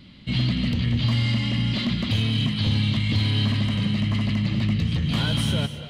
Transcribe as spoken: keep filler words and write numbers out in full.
That's uh